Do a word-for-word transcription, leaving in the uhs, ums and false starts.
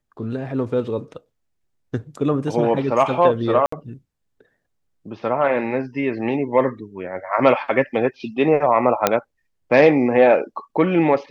كلها حلوه، ما فيهاش غلطه. كل ما تسمع هو حاجه بصراحة تستمتع بيها. بصراحة بصراحة يعني الناس دي يا زميلي برضه يعني عملوا حاجات ما جاتش في الدنيا، وعملوا حاجات، فاهم؟ هي ك- كل الممثلين